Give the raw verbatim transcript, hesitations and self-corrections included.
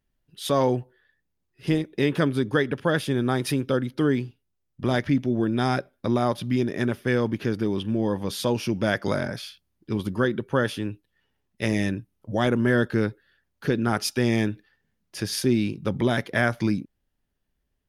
So in comes the Great Depression in nineteen thirty-three. Black people were not allowed to be in the N F L because there was more of a social backlash. It was the Great Depression, and white America could not stand to see the black athlete